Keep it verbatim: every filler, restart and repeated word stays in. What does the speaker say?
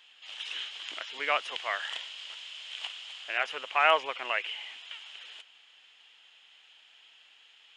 That's what we got so far. And that's what the pile's looking like.